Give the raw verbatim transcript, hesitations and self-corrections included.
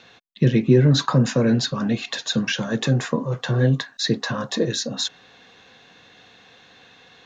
Die Regierungskonferenz war nicht zum Scheitern verurteilt, sie tat es aus